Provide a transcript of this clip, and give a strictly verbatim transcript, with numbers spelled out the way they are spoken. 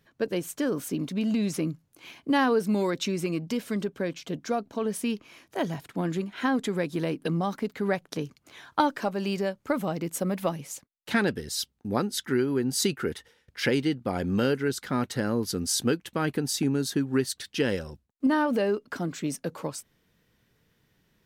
But they still seem to be losing. Now, as more are choosing a different approach to drug policy, they're left wondering how to regulate the market correctly. Our cover leader provided some advice. Cannabis once grew in secret, traded by murderous cartels and smoked by consumers who risked jail. Now, though, countries across